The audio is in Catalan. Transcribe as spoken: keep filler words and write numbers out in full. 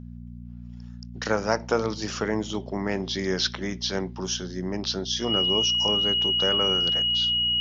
Redacta dels diferents documents i escrits en procediments sancionadors o de tutela de drets.